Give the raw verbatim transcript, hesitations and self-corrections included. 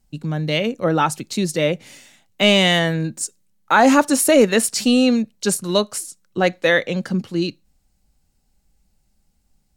week Monday or last week Tuesday. And I have to say, this team just looks like they're incomplete.